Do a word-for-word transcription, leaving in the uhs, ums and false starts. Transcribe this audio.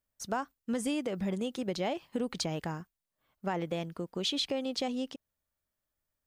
مصباح مزید بڑھنے کی بجائے رک جائے گا۔ والدین کو کوشش کرنی چاہیے کہ